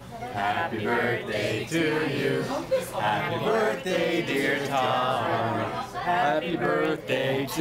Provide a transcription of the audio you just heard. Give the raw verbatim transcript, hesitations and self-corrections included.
Happy birthday to you. Happy birthday, dear Tom. Happy birthday to you.